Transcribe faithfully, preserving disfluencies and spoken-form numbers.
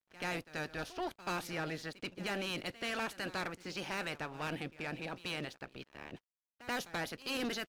käyttäytyä suht asiallisesti ja niin, ettei lasten tarvitsisi hävetä vanhempiaan ihan pienestä pitäen. Täyspäiset ihmiset